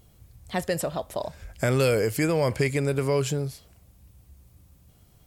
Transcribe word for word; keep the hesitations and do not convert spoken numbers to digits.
has been so helpful. And look, if you're the one picking the devotions,